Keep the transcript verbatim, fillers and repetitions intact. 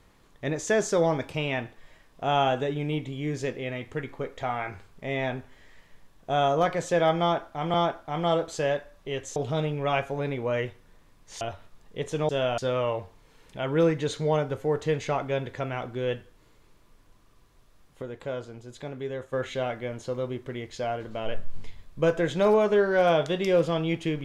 And it says so on the can uh, that you need to use it in a pretty quick time. And uh, like I said, I'm not, I'm not, I'm not upset. It's an old hunting rifle anyway. So, it's an old, uh, so I really just wanted the four ten shotgun to come out good for the cousins. It's going to be their first shotgun, so they'll be pretty excited about it. But there's no other uh, videos on YouTube